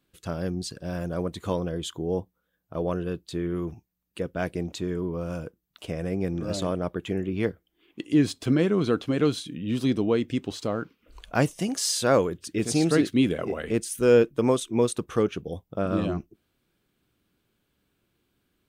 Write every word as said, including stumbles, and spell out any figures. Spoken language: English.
times, and I went to culinary school. I wanted to get back into uh, canning, and right. I saw an opportunity here. Is tomatoes, are tomatoes usually the way people start? I think so. It, it, it seems strikes it, me that way. It's the, the most most approachable. Um, yeah.